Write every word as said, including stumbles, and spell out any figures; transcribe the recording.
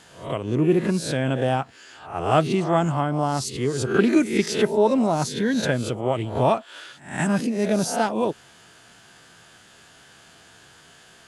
got a little bit of concern about. I loved his run home last year. It was a pretty good fixture for them last year in terms of what he got, and I think they're going to start well.